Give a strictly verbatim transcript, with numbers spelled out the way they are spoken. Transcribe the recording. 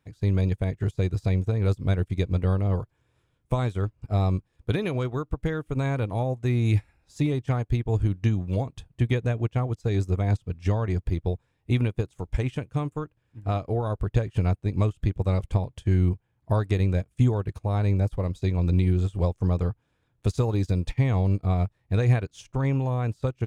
vaccine manufacturers say the same thing. It doesn't matter if you get Moderna or Pfizer. Um, but anyway, we're prepared for that, and all the C H I people who do want to get that, which I would say is the vast majority of people, even if it's for patient comfort mm-hmm. uh, or our protection, I think most people that I've talked to are getting that. Few are declining. That's what I'm seeing on the news as well from other facilities in town. Uh, and they had it streamlined, such a